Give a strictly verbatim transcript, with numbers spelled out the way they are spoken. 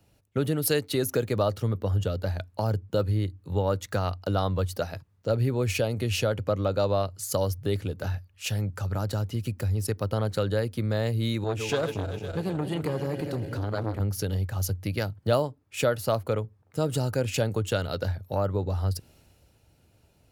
لوجن اسے چیز کر کے باتھ روم میں پہنچ جاتا ہے اور تبھی واچ کا الارم بجتا ہے۔ تبھی وہ شینگ کے شرٹ پر لگا ہوا ساس دیکھ لیتا ہے۔ شینگ گھبرا جاتی ہے کہ کہیں سے پتہ نہ چل جائے کہ میں ہی وہ شیف ہوں، لیکن لوجن کہتا ہے کہ تم کھانا بھی ڈھنگ سے نہیں کھا سکتی کیا، جاؤ شرٹ صاف کرو۔ تب جا کر شینگ کو چین آتا ہے اور وہ وہاں سے